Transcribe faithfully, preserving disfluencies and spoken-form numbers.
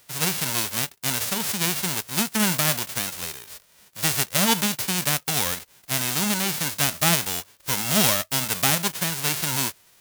Translation Movement in association with Lutheran Bible Translators. Visit L B T dot org and illuminations dot bible for more on the Bible translation movement.